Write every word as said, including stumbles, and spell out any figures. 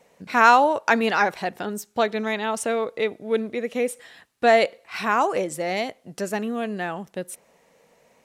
How, I mean, I have headphones plugged in right now, so it wouldn't be the case. But how is it? Does anyone know that's